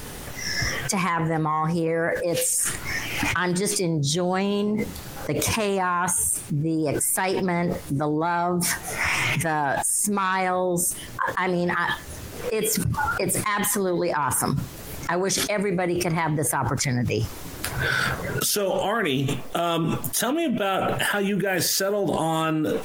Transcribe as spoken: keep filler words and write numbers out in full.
to have them all here. It's, I'm just enjoying the chaos, the excitement, the love, the smiles. I mean, I, it's it's absolutely awesome. I wish everybody could have this opportunity. So, Arnie, um, tell me about how you guys settled on